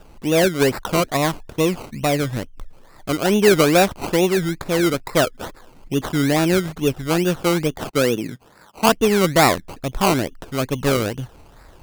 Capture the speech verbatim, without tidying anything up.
leg was cut off close by the hip, and under the left shoulder he carried a crutch, which he managed with wonderful dexterity, hopping about upon it like a bird.